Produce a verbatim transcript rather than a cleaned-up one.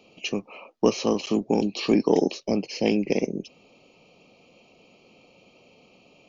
Russ also won three goals in the same games.